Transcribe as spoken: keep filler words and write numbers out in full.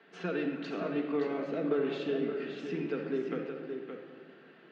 Szerint, amikor az emberiség szintet lépett